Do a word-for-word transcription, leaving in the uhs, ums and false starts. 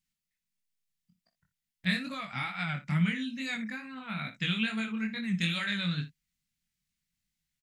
ఎందుకో ఆహ్, ఆహ్, తమిళ్‌ది గనక తెలుగులో అవైలబుల్ ఉంటే నేను తెలుగు ఆడియోలో